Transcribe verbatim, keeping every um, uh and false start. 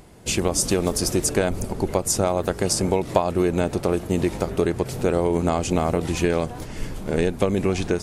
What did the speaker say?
Vlastí od nacistické okupace, ale také symbol pádu jedné totalitní diktatury, pod kterou náš národ žil. Je velmi důležité